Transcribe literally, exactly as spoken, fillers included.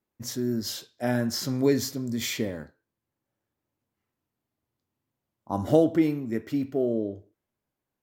and some wisdom to share. I'm hoping that people